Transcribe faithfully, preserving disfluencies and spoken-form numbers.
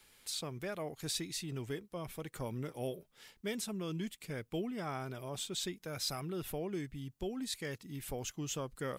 som hvert år kan ses i november for det kommende år. Men som noget nyt kan boligejerne også se deres samlede foreløbige boligskat i forskudsopgør.